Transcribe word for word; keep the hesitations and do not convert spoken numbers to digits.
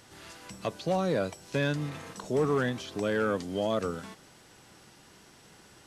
Apply a thin quarter-inch layer of water